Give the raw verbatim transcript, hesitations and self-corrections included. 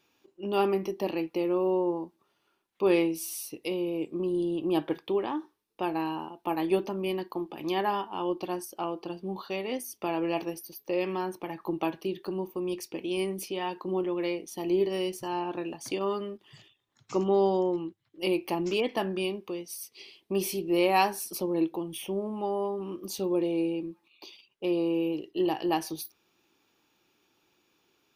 Nuevamente te reitero, pues, eh, mi, mi apertura para, para yo también acompañar a, a otras, a otras mujeres para hablar de estos temas, para compartir cómo fue mi experiencia, cómo logré salir de esa relación, cómo eh, cambié también, pues, mis ideas sobre el consumo, sobre eh, la, la